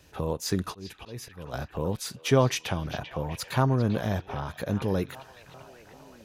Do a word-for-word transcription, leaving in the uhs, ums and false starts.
Airports include Placerville Airport, Georgetown Airport, Cameron Airpark, and Lake